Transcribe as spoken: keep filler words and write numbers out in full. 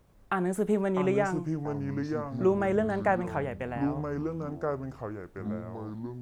อ่านหนังสือพิมพ์วันนี้หรือยังรู้ไหมเรื่องนั้นกลายเป็นข่าวใหญ่ไปแล้วรู้ไหมเรื่องนั้นกลายเป็นข่าวใหญ่ไปแล้ว